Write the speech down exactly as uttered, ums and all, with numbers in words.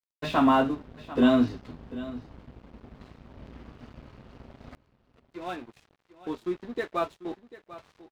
chamado trânsito. Esse ônibus possui trinta e quatro